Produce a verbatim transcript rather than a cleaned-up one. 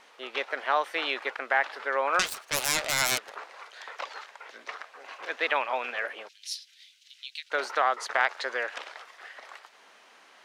You get them healthy, you get them back to their owner. They have, uh, they don't own their humans. You get those dogs back to their